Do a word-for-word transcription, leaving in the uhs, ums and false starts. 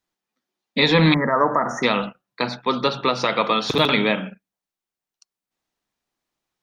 És un migrador parcial, que es pot desplaçar cap al sud a l'hivern.